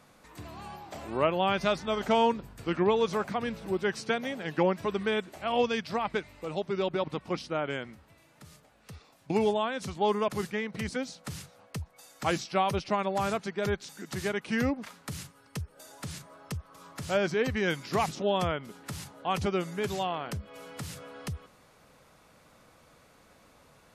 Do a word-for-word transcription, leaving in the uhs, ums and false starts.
Red Alliance has another cone. The Gorillas are coming with extending and going for the mid. Oh, they drop it, but hopefully they'll be able to push that in. Blue Alliance is loaded up with game pieces. Ice Java is trying to line up to get it to get a cube. As Avian drops one onto the mid line.